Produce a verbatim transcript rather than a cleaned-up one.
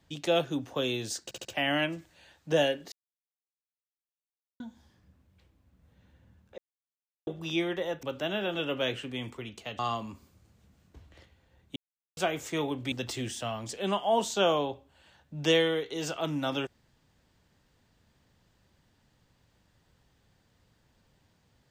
Ika, who plays Karen, that weird, at, but then it ended up actually being pretty catchy. Um, I feel would be the two songs, and also there is another.